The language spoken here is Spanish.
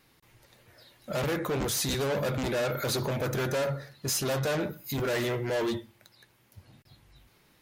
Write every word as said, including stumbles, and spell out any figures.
Ha reconocido admirar a su compatriota Zlatan Ibrahimović.